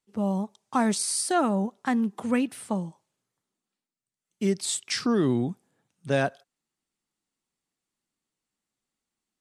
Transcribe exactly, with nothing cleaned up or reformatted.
People are so ungrateful. It's true that